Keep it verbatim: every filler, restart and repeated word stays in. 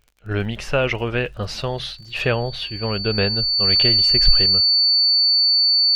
Le mixage revêt un sens différent suivant le domaine dans lequel il s'exprime.